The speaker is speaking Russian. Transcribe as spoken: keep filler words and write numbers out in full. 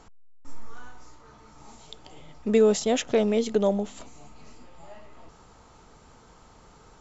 белоснежка и месть гномов